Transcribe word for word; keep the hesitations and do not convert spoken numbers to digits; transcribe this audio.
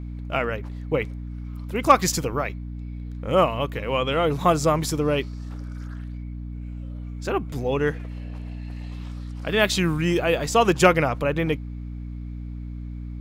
Alright, wait. three o'clock is to the right. Oh, okay. Well, there are a lot of zombies to the right. Is that a bloater? I didn't actually read... I, I saw the Juggernaut, but I didn't...